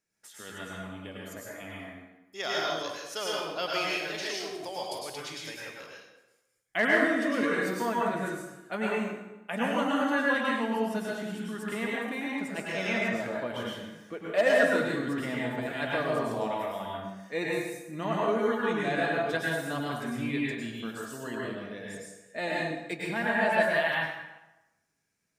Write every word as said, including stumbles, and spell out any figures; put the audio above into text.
for them when you get them secondhand. Yeah, yeah. So, so I mean, initial thoughts, what did you think of it? I really enjoyed it. It was fun because, I mean, I don't know how much I like it when such a huge Bruce Campbell fan, because I can't answer that question. But as a big Bruce Campbell fan, I thought it was a lot of fun. It's not overly meta, just enough as to need it to be for a story like this. And it kind of has that